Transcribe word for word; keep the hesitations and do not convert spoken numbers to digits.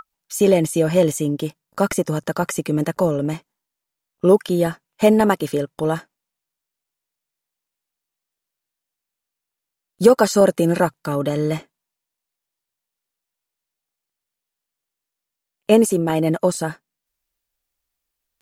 Silensio Helsinki, kaksituhattakaksikymmentäkolme. Lukija Henna Mäki-Filppula. Joka sortin rakkaudelle. Ensimmäinen osa.